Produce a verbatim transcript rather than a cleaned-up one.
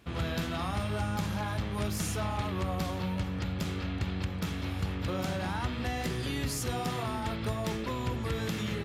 When all I had was sorrow, but I met you, so I go boom with you.